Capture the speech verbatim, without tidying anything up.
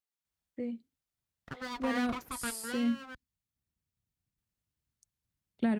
Sí. Bueno, sí, claro.